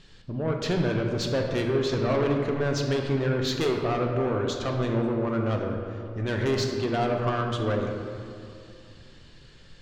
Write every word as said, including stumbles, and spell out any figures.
The more timid of the spectators had already commenced making their escape out of doors, tumbling over one another in their haste to get out of harm's way.